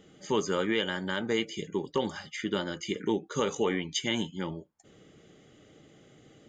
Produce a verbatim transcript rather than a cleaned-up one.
负责越南南北铁路洞海区段的铁路客货运牵引任务。